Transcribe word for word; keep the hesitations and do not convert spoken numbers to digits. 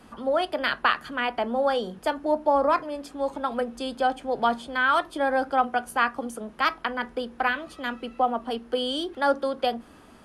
mũiกระปะขมายแต่มวยจำปัวโปรดมีชมูขนมบัญชีจอชมูบอชนาวเจริญกรมปรักษาคมสังกัดอนัตติปรัมชนำปีปอมาภัยปีเนาตูเตียง